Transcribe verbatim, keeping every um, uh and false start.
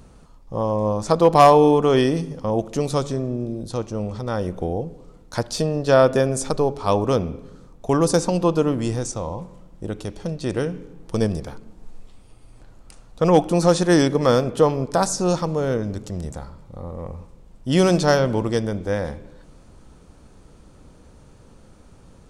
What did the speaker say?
어, 사도 바울의 옥중서신서 중 하나이고 갇힌 자 된 사도 바울은 골로새 성도들을 위해서 이렇게 편지를 보냅니다. 저는 옥중서신을 읽으면 좀 따스함을 느낍니다. 어, 이유는 잘 모르겠는데